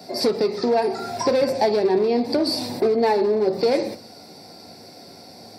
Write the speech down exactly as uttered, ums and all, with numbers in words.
Se efectúan tres allanamientos, una en un hotel,